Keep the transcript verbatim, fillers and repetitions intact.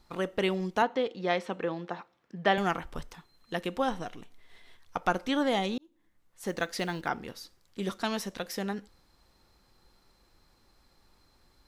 Repreguntate y a esa pregunta dale una respuesta, la que puedas darle. A partir de ahí se traccionan cambios. Y los cambios se traccionan